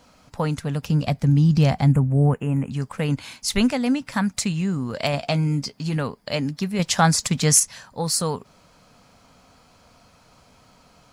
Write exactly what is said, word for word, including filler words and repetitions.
point, we're looking at the media and the war in Ukraine. Zwinka, let me come to you uh, and, you know, and give you a chance to just also